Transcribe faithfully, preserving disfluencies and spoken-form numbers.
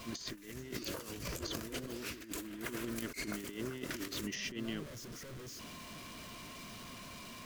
населения исправить измену, урегулирование, примирение и возмещение